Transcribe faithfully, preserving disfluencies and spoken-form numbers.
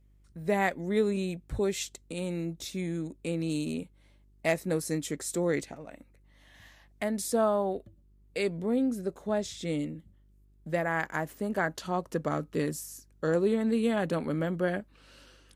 that really pushed into any ethnocentric storytelling. And so it brings the question that I, I think I talked about this earlier in the year. I don't remember.